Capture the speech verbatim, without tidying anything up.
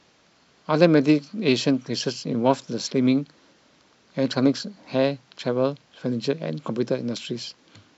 other mediation cases involved the slimming electronics hair travel furniture and computer industries